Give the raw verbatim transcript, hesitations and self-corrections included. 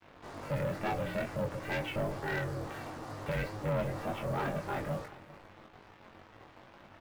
to establish their full potential and to do it in such a way that they got